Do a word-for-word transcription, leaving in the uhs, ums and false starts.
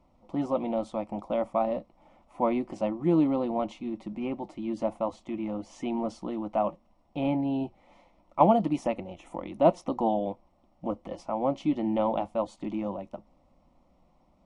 please let me know so I can clarify it for you, because I really, really want you to be able to use F L Studio seamlessly without any... I want it to be second nature for you. That's the goal with this. I want you to know F L Studio like the